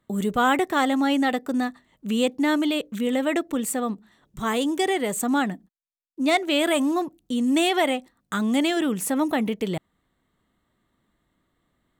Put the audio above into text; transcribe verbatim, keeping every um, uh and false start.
ഒരുപാട് കാലമായി നടക്കുന്ന വിയറ്റ്നാമിലെ വിളവെടുപ്പ് ഉത്സവം ഭയങ്കര രസമാണ്. ഞാൻ വേറെങ്ങും ഇന്നേവരെ അങ്ങനെ ഒരു ഉത്സവം കണ്ടിട്ടില്ല.